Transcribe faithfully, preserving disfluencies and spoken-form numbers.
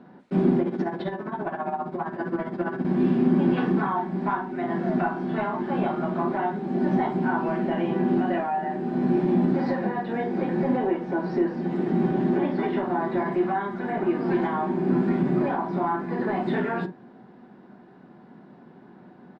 Ladies and gentlemen, when our flight is late twenty, it is now five minutes past twelve a m local time, the same hour that in Madeira Island. This is temperature is six in degrees Celsius. Please switch off our turn device to review see now. We also ask you to make sure your